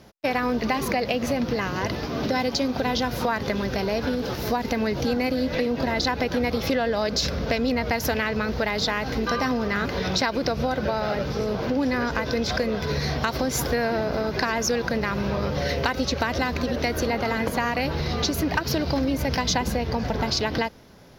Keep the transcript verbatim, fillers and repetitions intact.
Era un dascăl exemplar, deoarece încuraja foarte mult elevii, foarte mult tinerii, îi încuraja pe tinerii filologi, pe mine personal m-a încurajat întotdeauna și a avut o vorbă bună atunci când a fost cazul, când am participat la activitățile de lansare și sunt absolut convinsă că așa se comporta și la clasă.